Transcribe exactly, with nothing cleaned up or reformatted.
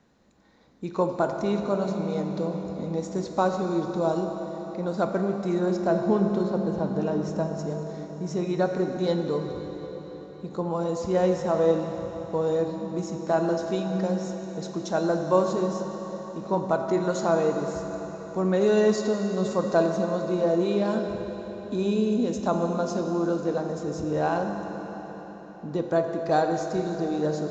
y compartir conocimiento en este espacio virtual que nos ha permitido estar juntos a pesar de la distancia y seguir aprendiendo. Y como decía Isabel, poder visitar las fincas, escuchar las voces y compartir los saberes. Por medio de esto nos fortalecemos día a día y estamos más seguros de la necesidad de practicar estilos de vida sostenibles.